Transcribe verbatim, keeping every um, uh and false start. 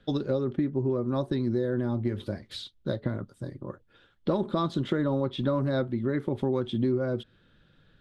the other people who have nothing there now give thanks, that kind of a thing. Or don't concentrate on what you don't have. Be grateful for what you do have.